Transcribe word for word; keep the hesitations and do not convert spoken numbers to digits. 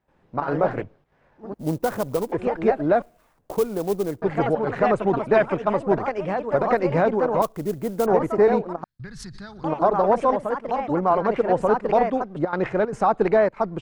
مع المغرب. منتخب جنوب افريقيا لف كل مدن الكوت ديفوار الخمس مدن، لعب في الخمس مدن، فده كان اجهاد وارهاق كبير جدا. وبالتالي بيرسي تاو النهارده وصل، والمعلومات اللي وصلت برضه يعني خلال الساعات اللي جايه هيتحدد